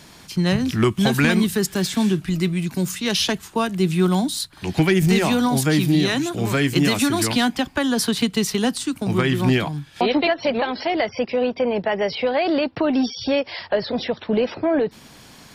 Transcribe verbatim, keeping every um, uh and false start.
Le problème, neuf manifestations depuis le début du conflit, à chaque fois des violences, donc on va y venir, des violences on va y qui venir, viennent, on va y venir et des violences qui interpellent la société. C'est là-dessus qu'on on veut va y venir. Entendre. En tout cas, c'est un fait, la sécurité n'est pas assurée, les policiers sont sur tous les fronts. Le